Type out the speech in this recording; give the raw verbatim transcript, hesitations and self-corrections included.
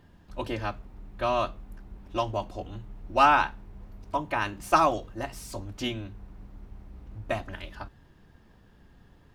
โอเคครับก็ลองบอกผมว่าต้องการเศร้าและสมจริงแบบไหนครับ